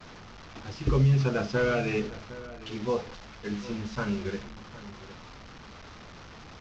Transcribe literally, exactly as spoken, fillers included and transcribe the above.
Así comienza la saga de Kvothe, el sin sangre.